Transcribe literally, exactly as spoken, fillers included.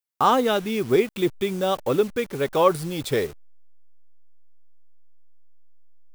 આ યાદી વેઇટલિફ્ટિંગના ઓલિમ્પિક રેકોર્ડ્સની છે.